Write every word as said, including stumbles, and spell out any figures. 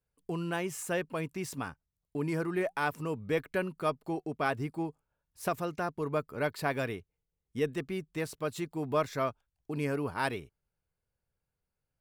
उन्नाइस सय पैँतिसमा उनीहरूले आफ्नो बेग्टन कपको उपाधिको सफलतापूर्वक रक्षा गरे, यद्यपि त्यसपछिको वर्ष उनीहरू हारे।